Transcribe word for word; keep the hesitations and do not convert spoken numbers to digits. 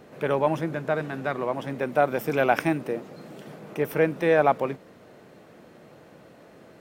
pero vamos a intentar enmendarlo, vamos a intentar decirle a la gente que frente a la política